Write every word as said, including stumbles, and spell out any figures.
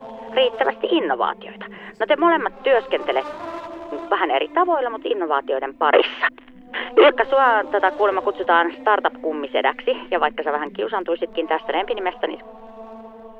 riittävästi innovaatioita. No te molemmat työskentelette vähän eri tavoilla, mutta innovaatioiden parissa. Ilkka, sua tätä kuulemma kutsutaan startup-kummisedäksi, ja vaikka sä vähän kiusaantuisitkin tästä lempinimestä, niin